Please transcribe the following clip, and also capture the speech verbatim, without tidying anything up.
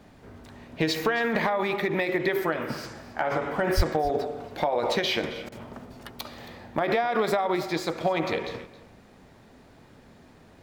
His friend, how he could make a difference as a principled politician. My dad was always disappointed